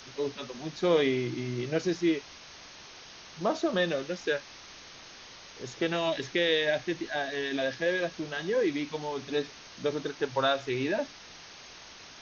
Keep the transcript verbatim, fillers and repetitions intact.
me está gustando mucho y, y no sé si, más o menos, no sé. Es que no, es que hace, eh, la dejé de ver hace un año y vi como tres, dos o tres temporadas seguidas